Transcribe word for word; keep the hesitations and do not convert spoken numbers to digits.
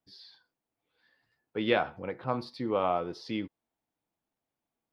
But yeah, when it comes to uh, the C